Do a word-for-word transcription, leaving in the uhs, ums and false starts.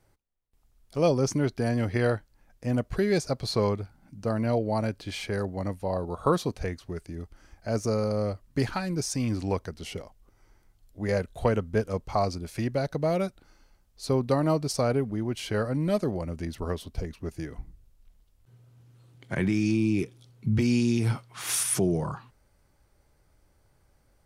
Hello listeners, Daniel here. In a previous episode, Darnell wanted to share one of our rehearsal takes with you as a behind the scenes look at the show. We had quite a bit of positive feedback about it, so Darnell decided we would share another one of these rehearsal takes with you. I D B four.